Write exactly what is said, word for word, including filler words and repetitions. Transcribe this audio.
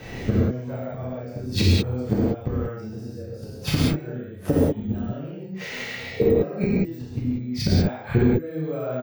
In fact, uh, this goes to Burns, this is episode three forty-nine. Like we did just a few weeks back, we're going to uh,